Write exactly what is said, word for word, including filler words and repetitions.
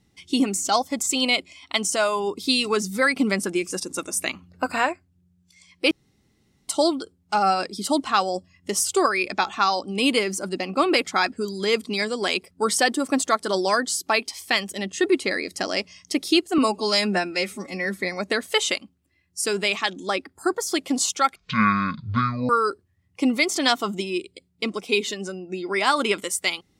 He himself had seen it, and so he was very convinced of the existence of this thing. Okay. It told, uh, he told Powell this story about how natives of the Bengombe tribe who lived near the lake were said to have constructed a large spiked fence in a tributary of Tele to keep the Mokele and Bembe from interfering with their fishing. So they had, like, purposefully constructed... They were convinced enough of the implications and the reality of this thing